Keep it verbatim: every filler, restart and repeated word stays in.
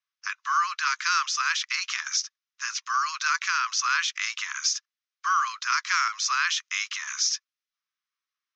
at burrow.com slash ACAST. That's burrow.com slash ACAST. burrow.com slash ACAST.